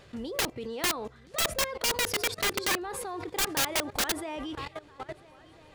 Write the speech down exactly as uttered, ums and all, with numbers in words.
Minha opinião? Mas não é como se os estúdios de animação que trabalham com a Z E G